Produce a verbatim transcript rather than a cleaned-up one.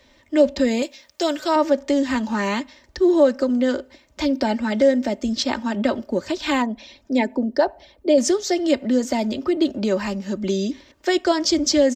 nộp thuế, tồn kho vật tư hàng hóa, thu hồi công nợ, thanh toán hóa đơn và tình trạng hoạt động của khách hàng, nhà cung cấp để giúp doanh nghiệp đưa ra những quyết định điều hành hợp lý. Vậy còn chần chờ